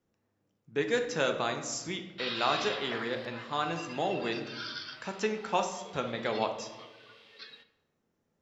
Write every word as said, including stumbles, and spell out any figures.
Bigger turbines sweep a larger area and harness more wind, cutting costs per megawatt.